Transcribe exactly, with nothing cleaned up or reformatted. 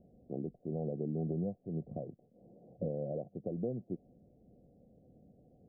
sur l'excellent label londonien Sonic Route. Euh, alors cet album, c'est